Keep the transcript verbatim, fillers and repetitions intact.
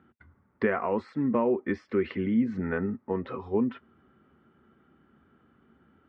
Der Außenbau ist durch Lisenen und Rundbogen